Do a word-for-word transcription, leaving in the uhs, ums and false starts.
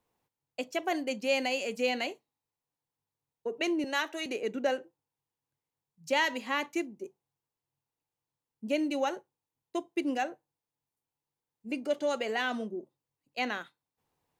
e capanɗe jeenayi e jeenayi o ɓenni naatoyde e dudal jaaɓi haa tirde ngendiwal toppitngal liggotooɓe laamu ngu ena